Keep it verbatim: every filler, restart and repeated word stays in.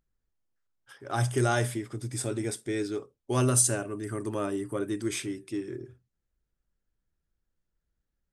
Anche Life con tutti i soldi che ha speso. O alla Ser, non mi ricordo mai quale dei due sceicchi.